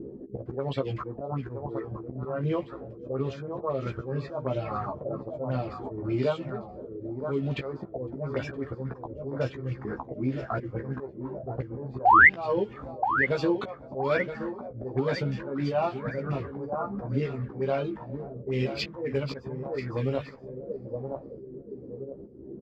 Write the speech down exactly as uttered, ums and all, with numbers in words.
y empezamos a completar empezamos a completar un año por un solo de referencia para, para personas eh, migrantes. Hoy muchas veces cuando tenemos que hacer diferentes consultas tienes que acudir a diferentes dependencias del Estado, y acá se busca poder desde una centralidad dar una respuesta también integral, eh, siempre que tenemos que cuando una